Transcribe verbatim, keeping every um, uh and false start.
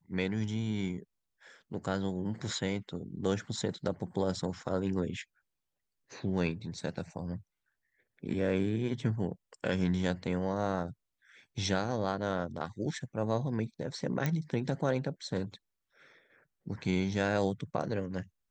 Menos de, no caso, um por cento, dois por cento da população fala inglês fluente, de certa forma. E aí, tipo, a gente já tem uma. Já lá na, na Rússia, provavelmente deve ser mais de trinta, quarenta por cento. Porque já é outro padrão, né?